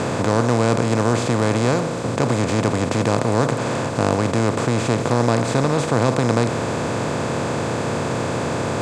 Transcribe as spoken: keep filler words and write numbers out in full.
Gardner Webb University Radio, W G W G dot org. Uh, we do appreciate Carmike Cinemas for helping to make